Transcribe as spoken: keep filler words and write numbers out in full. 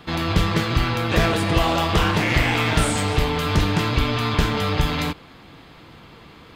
There was blood on my hands.